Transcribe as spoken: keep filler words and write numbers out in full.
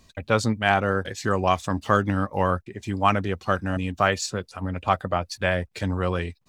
It doesn't matter if you're a law firm partner or if you want to be a partner. The advice that I'm going to talk about today can really